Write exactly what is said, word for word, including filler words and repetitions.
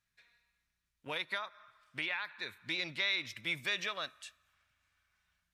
Wake up, be active, be engaged, be vigilant.